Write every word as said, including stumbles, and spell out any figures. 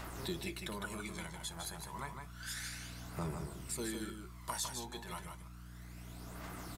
っていう適当な表現じゃないかもしれませんけどね、うん、そういうバッシングを受けてるわけだ。